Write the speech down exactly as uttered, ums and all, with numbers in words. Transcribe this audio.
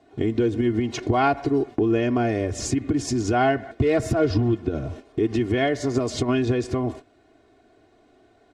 Em dois mil e vinte e quatro, o lema é: se precisar, peça ajuda. E diversas ações já estão